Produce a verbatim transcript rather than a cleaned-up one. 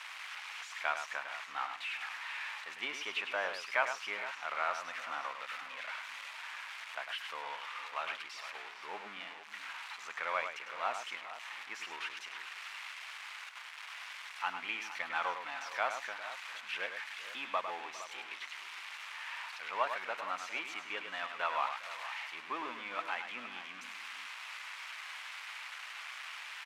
Сказка на ночь. Здесь я читаю сказки разных народов мира. Так что ложитесь поудобнее, закрывайте глазки и слушайте. Английская народная сказка «Джек и бобовый стебель». Жила когда-то на свете бедная вдова, и был у нее один единственный